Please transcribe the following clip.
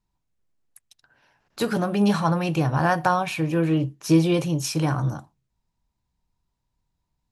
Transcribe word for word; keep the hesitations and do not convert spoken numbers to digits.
就可能比你好那么一点吧，但当时就是结局也挺凄凉的。